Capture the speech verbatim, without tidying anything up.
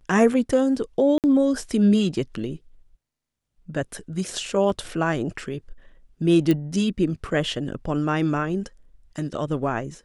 I returned almost immediately, but this short flying trip made a deep impression upon my mind and otherwise.